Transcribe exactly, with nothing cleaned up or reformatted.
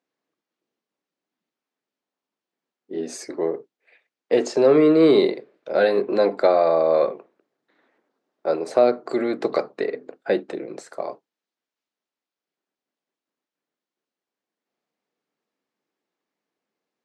えー、すごい。え、ちなみに、あれ、なんか、あの、サークルとかって入ってるんですか？